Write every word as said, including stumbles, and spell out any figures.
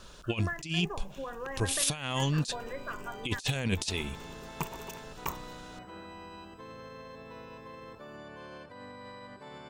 one deep, profound eternity.